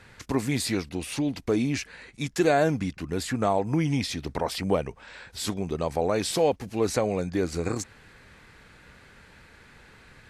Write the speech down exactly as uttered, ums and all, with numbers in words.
províncias do sul do país e terá âmbito nacional no início do próximo ano. Segundo a nova lei, só a população holandesa